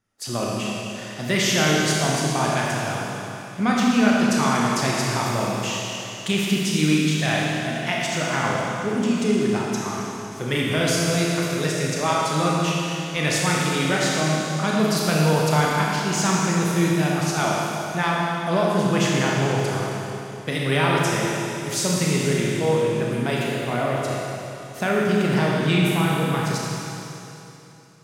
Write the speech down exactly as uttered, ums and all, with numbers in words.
to lunch. And this show is sponsored by BetterHelp. Imagine you had the time it takes to have lunch, gifted to you each day, an extra hour. What would you do with that time? For me personally, after listening to Out to Lunch in a swanky new restaurant, I'd love to spend more time actually sampling the food there myself. Now, a lot of us wish we had more time, but in reality, if something is really important, then we make it a priority. Therapy can help you find what matters to you.